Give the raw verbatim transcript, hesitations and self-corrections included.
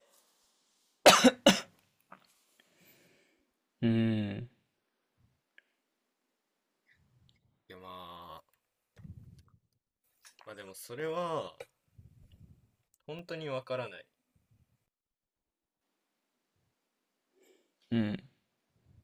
うーん。いやまあ、まあでもそれは本当にわからない。うん。